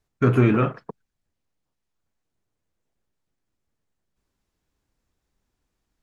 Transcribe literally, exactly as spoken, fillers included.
Kötüydü.